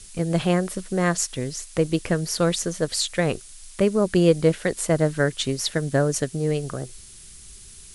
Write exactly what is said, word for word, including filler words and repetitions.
In the hands of masters, they become sources of strength. They will be a different set of virtues from those of New England.